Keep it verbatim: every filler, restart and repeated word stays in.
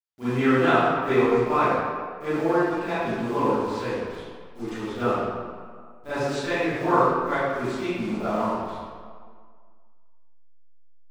When near enough, they opened fire, and ordered the captain to lower the sails, which was done, as the Spaniards were, practically speaking, without arms.